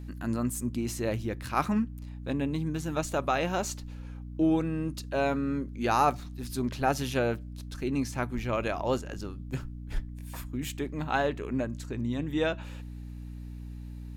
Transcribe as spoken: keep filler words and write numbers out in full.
ansonsten gehst du ja hier krachen, wenn du nicht ein bisschen was dabei hast. Und ähm, ja, so ein klassischer Trainingstag, wie schaut der aus? Also frühstücken halt und dann trainieren wir.